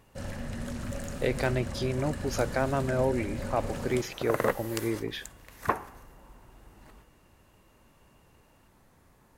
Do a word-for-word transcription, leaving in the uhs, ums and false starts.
Έκανε εκείνο που θα κάναμε όλοι, αποκρίθηκε ο Κακομοιρίδης.